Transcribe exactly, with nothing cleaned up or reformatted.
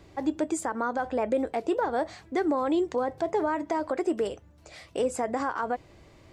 අධිපති සමාවක් ලැබෙනු ඇති බව ද මෝර්නින් පුවත්පත වාර්තා කොට තිබේ. ඒ සඳහා අව